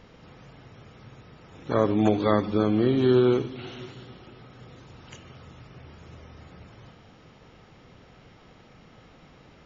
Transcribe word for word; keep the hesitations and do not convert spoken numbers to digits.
در مقدمه